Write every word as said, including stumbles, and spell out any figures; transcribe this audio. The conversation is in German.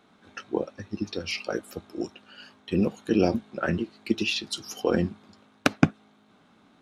Autor erhielt das Schreibverbot, dennoch gelangten einige Gedichte zu Freunden.